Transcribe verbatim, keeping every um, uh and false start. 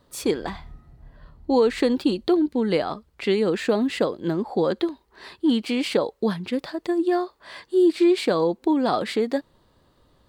起来。我身体动不了，只有双手能活动，一只手挽着他的腰，一只手不老实的